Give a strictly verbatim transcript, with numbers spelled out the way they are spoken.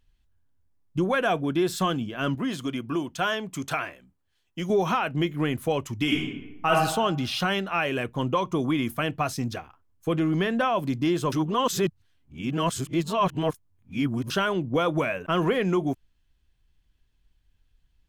The weather go dey sunny and breeze go dey blow time to time. E go hard make rain fall today as the sun dey shine eye like conductor wey dey find passenger. For the remainder of the days of Jugnosi, e no it's not more. E will shine well well and rain no go